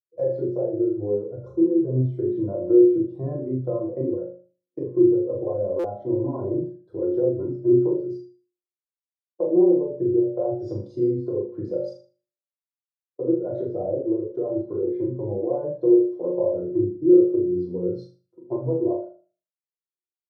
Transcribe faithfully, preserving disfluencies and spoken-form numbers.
Exercises were a clear demonstration that virtue can be found anywhere, if we just apply our rational mind to our judgments and choices. But now I'd like to get back to some key Stoic precepts. For this exercise, let us draw inspiration from a wise Stoic forefather in Theoclides' words on wedlock.